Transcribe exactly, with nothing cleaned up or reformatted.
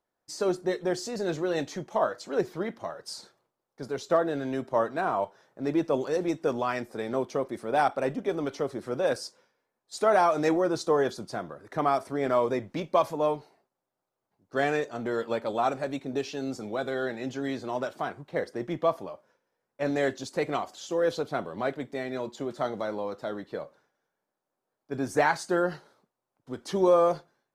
So their, their season is really in two parts, really three parts, because they're starting in a new part now, and they beat the they beat the Lions today. No trophy for that, but I do give them a trophy for this. Start out, and they were the story of September. They come out three and oh. They beat Buffalo. Granted, under like a lot of heavy conditions and weather and injuries and all that. Fine, who cares? They beat Buffalo, and they're just taking off. Story of September: Mike McDaniel, Tua Tagovailoa, Tyreek Hill. The disaster with Tua